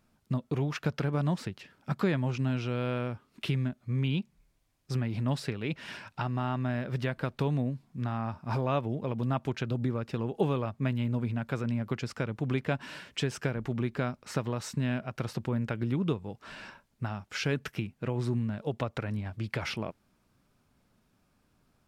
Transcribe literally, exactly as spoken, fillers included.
No rúška treba nosiť. Ako je možné, že kým my sme ich nosili a máme vďaka tomu na hlavu alebo na počet obyvateľov oveľa menej nových nakazených ako Česká republika. Česká republika sa vlastne, a teraz to poviem tak ľudovo, na všetky rozumné opatrenia vykašľa.